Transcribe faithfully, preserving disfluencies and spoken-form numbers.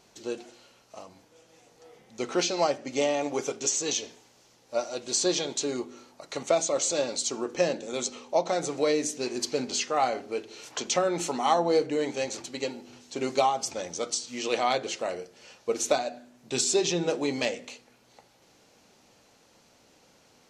That um, the Christian life began with a decision, a, a decision to confess our sins, to repent. And there's all kinds of ways that it's been described, but to turn from our way of doing things and to begin to do God's things. That's usually how I describe it. But it's that decision that we make.